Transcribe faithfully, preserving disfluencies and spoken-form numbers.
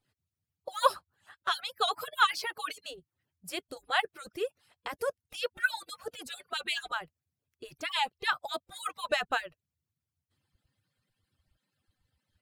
ওহ! আমি কখনো আশা করিনি যে তোমার প্রতি এত তীব্র অনুভূতি জন্মাবে আমার। এটা একটা অপূর্ব ব্যাপার।